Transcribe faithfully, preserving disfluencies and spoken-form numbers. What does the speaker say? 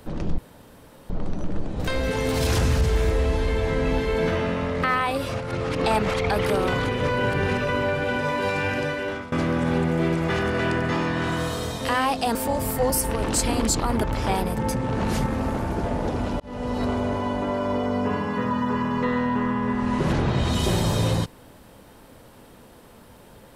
I am a girl. I am full force for change on the planet.